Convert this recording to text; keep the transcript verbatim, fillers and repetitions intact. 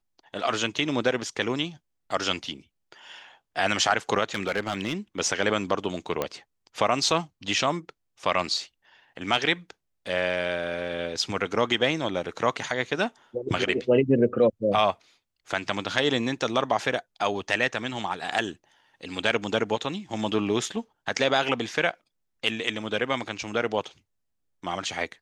الارجنتيني مدرب سكالوني ارجنتيني. انا مش عارف كرواتيا مدربها منين، بس غالبا برضو من كرواتيا. فرنسا ديشامب فرنسي. المغرب آه اسمه الركراكي باين ولا الركراكي حاجه كده، مغربي. وليد الركراكي. اه فانت متخيل ان انت الاربع فرق او ثلاثه منهم على الاقل المدرب مدرب وطني، هم دول اللي وصلوا. هتلاقي بقى اغلب الفرق اللي, اللي مدربها ما كانش مدرب وطني، ما عملش حاجه.